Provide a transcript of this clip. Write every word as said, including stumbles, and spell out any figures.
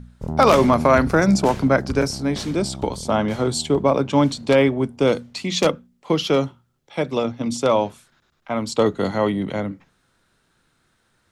Hello, my fine friends. Welcome back to Destination Discourse. I'm your host, Stuart Butler, joined today with the t-shirt pusher peddler himself, Adam Stoker. How are you, Adam?